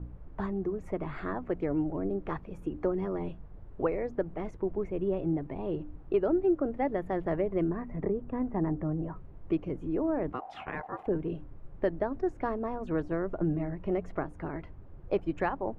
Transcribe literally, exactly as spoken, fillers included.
Pan dulce to have with your morning cafecito in L A. Where's the best pupuseria in the Bay? ¿Y dónde encontrar la salsa verde más rica en San Antonio? Because you're the Trevor foodie. The Delta Sky Miles Reserve American Express card. If you travel,